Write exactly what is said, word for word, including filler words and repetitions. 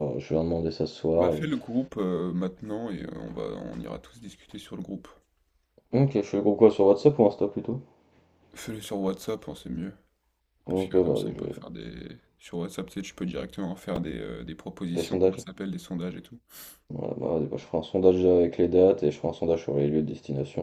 Enfin, je vais leur demander ça ce Bah soir. fais le groupe euh, maintenant et euh, on va, on ira tous discuter sur le groupe. Ok, je fais le groupe quoi sur WhatsApp ou Insta plutôt? Fais-le sur WhatsApp, hein, c'est mieux. Parce Ok, que comme bah, ça, on peut je- faire des... Sur WhatsApp, tu sais, tu peux directement faire des, euh, des des propositions, comment sondages. ça s'appelle, des sondages et tout. Ouais, bah, vas-y, bah, je ferai un sondage avec les dates et je ferai un sondage sur les lieux de destination.